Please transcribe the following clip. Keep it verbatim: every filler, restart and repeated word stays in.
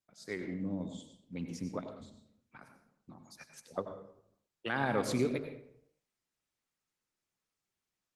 hace unos veinticinco años. Más, no, o sea, claro, sí,